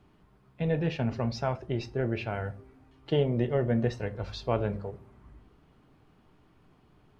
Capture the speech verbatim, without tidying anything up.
In addition, from South East Derbyshire came the urban district of Swadlincote.